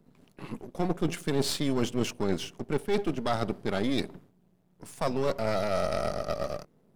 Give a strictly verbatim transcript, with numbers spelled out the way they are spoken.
como que eu diferencio as duas coisas? O prefeito de Barra do Piraí falou, a,